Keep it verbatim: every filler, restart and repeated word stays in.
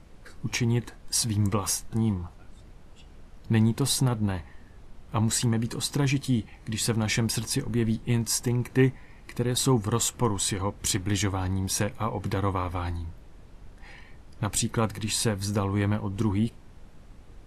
učinit svým vlastním. Není to snadné a musíme být ostražití, když se v našem srdci objeví instinkty, které jsou v rozporu s jeho přibližováním se a obdarováváním. Například, když se vzdalujeme od druhých,